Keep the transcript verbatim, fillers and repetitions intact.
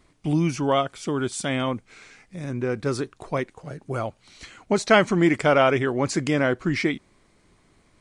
blues rock sort of sound, and uh, does it quite, quite well. Well, it's time for me to cut out of here. Once again, I appreciate